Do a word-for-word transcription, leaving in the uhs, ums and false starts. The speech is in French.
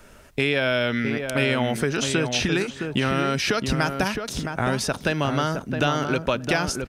Et, euh, et, euh, et on fait juste et chiller. On fait juste Il y a un chat qui m'attaque à un certain moment dans le podcast.